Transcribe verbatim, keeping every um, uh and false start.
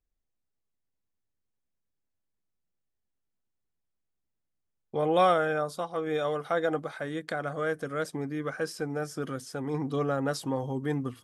والله يا صاحبي، أول حاجة أنا بحييك على هواية الرسم دي. بحس الناس الرسامين دول ناس موهوبين